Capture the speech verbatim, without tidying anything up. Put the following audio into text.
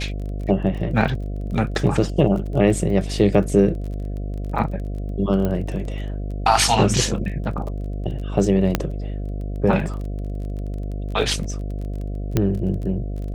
はいはいはい。なる、なってます。そしたら、あれですね、やっぱ就活、あ、終わらないとみたいな。あ、そうなんですよね。だから、始めないとみたいな。ぐらいか。はい、そうですね。うんうんうん。